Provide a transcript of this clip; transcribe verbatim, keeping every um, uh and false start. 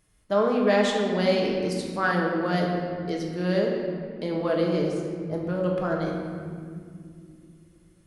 The only rational way is to find what is good and what it is and build upon it.